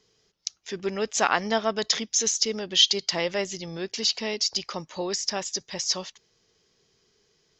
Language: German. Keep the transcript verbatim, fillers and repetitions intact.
Für Benutzer anderer Betriebssysteme besteht teilweise die Möglichkeit, die Compose-Taste per Software